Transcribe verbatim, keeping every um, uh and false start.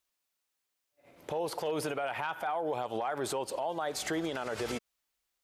Polls close in about a half hour. We'll have live results all night streaming on our W